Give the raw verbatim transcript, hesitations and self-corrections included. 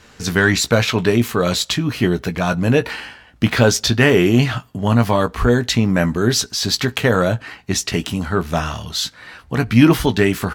It's a very special day for us too here at the God Minute, because today one of our prayer team members, Sister Kara, is taking her vows. What a beautiful day for